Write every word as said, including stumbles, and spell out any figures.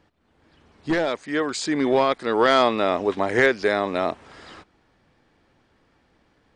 Yeah, if you ever see me walking around uh, with my head down, uh,